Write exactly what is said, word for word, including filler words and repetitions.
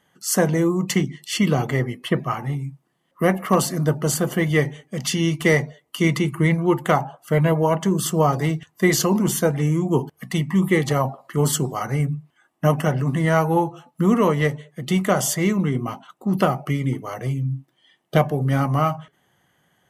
၁၄ ဦးထိရှိလာခဲ့ပြီဖြစ်ပါတယ်။ Red Cross in the Pacific ရဲ့အကြီးအကဲ Katie Greenwood က Vanuatu အစိုးရသည်သေဆုံးသူ၁၄ ဦးကိုအတည်ပြုခဲ့ကြောင်းပြောဆိုပါတယ်။နောက်ထပ်လူ၂၀၀ကိုမြို့တော်ရဲ့အဓိကဆေးရုံတွေမှာကုသပေးနေပါတယ်။ဓာတ်ပုံများမှာ